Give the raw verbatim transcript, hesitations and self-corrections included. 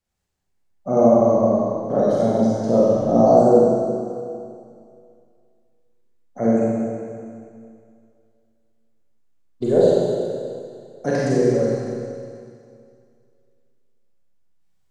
اه اه اه فا- فاهم قصدك فعلا. انا عايز اقول. ايوه. بجد. اكل ايه طيب؟